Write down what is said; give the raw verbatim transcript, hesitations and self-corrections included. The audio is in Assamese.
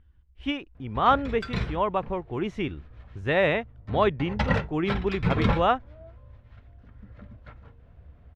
সি ইমান বেছি চিঞৰ-বাখৰ কৰিছিল যে মই দিনটোত কৰিম বুলি ভাবি থোৱা